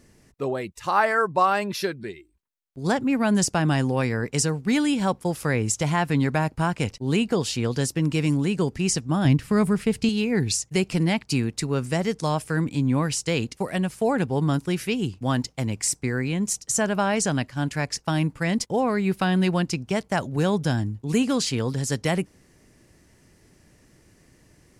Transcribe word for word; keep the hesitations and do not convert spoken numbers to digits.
The way tire buying should be. "Let me run this by my lawyer" is a really helpful phrase to have in your back pocket. Legal Shield has been giving legal peace of mind for over fifty years. They connect you to a vetted law firm in your state for an affordable monthly fee. Want an experienced set of eyes on a contract's fine print? Or you finally want to get that will done? Legal Shield has a dedicated...